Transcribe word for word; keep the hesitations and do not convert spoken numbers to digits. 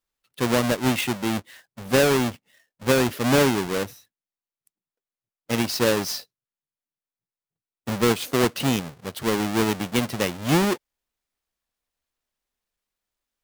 to one that we should be very, very familiar with. And he says in verse fourteen, that's where we really begin today, you